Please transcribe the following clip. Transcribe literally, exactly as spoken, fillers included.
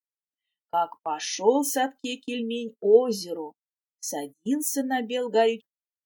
Как пошел с Садке Кельмень озеру, садился на бел горючий